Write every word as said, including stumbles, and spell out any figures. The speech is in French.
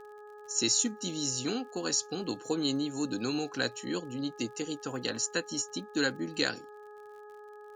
Ces subdivisions correspondent au premier niveau de nomenclature d'unité territoriale statistique de la Bulgarie.